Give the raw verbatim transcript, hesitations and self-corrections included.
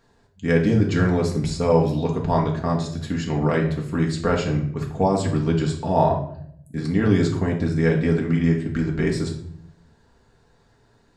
The idea that journalists themselves look upon the constitutional right to free expression with quasi-religious awe is nearly as quaint as the idea that media could be the basis